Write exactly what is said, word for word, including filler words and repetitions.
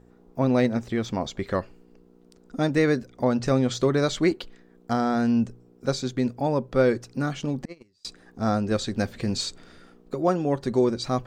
online and through your smart speaker. I'm David on Telling Your Story this week, and this has been all about national days and their significance. Got one more to go that's happened